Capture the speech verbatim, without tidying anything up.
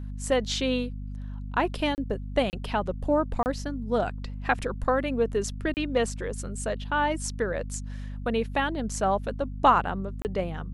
said she. "I can't but think how the poor parson looked after parting with his pretty mistress in such high spirits when he found himself at the bottom of the dam."